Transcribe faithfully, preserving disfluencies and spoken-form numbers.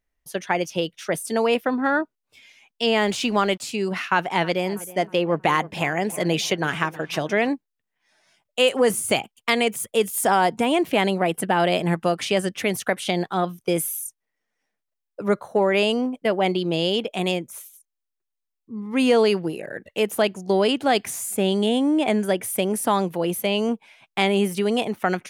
also try to take Tristan away from her. And she wanted to have evidence that they were bad parents and they should not have her children. It was sick. And it's, it's uh, Diane Fanning writes about it in her book. She has a transcription of this recording that Wendy made, and it's really weird. It's like Lloyd like singing and like sing-song voicing, and he's doing it in front of